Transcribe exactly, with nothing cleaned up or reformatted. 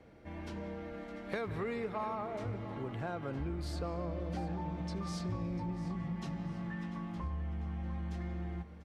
Every heart would have a new song to sing.